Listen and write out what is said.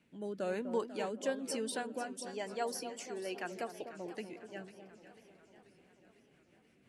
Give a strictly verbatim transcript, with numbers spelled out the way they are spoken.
務隊沒有遵照相關指引優先處理緊急服務的原因